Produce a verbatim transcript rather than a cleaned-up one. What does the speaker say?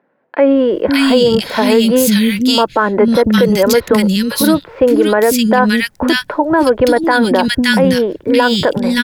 ꯑꯩ ꯍꯌꯦꯡ ꯁꯍꯔꯒꯤ ꯃꯄꯥꯟꯗ ꯆꯠꯀꯅꯤ ꯑꯃꯁꯨꯡ ꯐꯨꯔꯨꯞꯁꯤꯡꯒꯤ ꯃꯔꯛꯇ ꯈꯨꯠ ꯊꯣꯛꯅꯕꯒꯤ ꯃꯇꯥꯡꯗ ꯑꯩ ꯂꯥꯡꯇꯛꯅꯩ꯫